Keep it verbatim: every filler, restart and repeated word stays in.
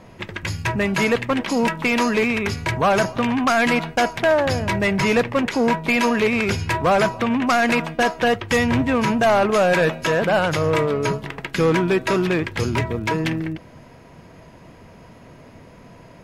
നെഞ്ചിലെപ്പൻ കൂട്ടിനുള്ളിൽ വളർത്തും മണിത്തത്ത നെഞ്ചിലെപ്പൻ കൂട്ടിനുള്ളിൽ വളർത്തും മണിത്തത്ത ചെഞ്ചുണ്ടാൽ വരച്ചതാണോ ചൊല്ല് ചൊല്ല് ചൊല്ല് ചൊല്ല്